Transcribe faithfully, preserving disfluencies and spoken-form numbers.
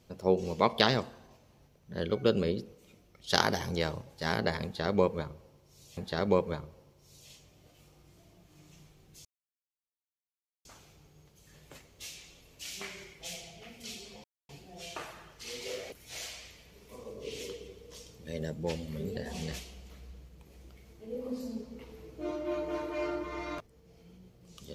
thù mà bóp cháy không. Đây, lúc đến Mỹ xả đạn vào, xả đạn, xả bom vào, xả bom vào. Đây là bom Mỹ đạn nè.